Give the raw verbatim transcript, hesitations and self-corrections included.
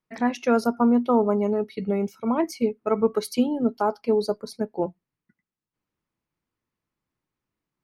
Для кращого запам'ятовування необхідної інформації роби постійні нотатки у записнику.